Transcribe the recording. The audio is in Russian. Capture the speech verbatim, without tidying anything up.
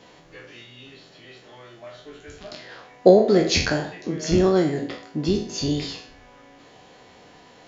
облачко делают детей